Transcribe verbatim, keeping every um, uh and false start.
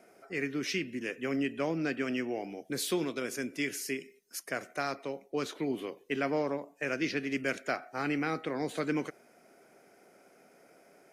irriducibile di ogni donna e di ogni uomo. Nessuno deve sentirsi scartato o escluso. Il lavoro è radice di libertà, ha animato la nostra democrazia.